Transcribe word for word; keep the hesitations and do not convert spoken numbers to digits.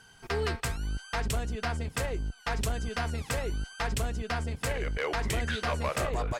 As bandidas sem freio, as bandidas sem freio, as bandidas sem freio, as bandidas sem freio.